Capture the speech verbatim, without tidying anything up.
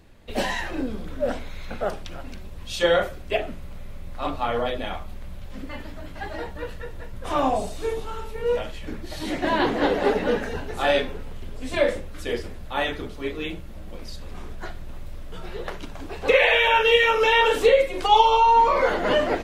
Sheriff? Yeah. I'm high right now. Oh, not sure. I am. You seriously? Seriously, I am completely wasted. Down in eleven sixty-four!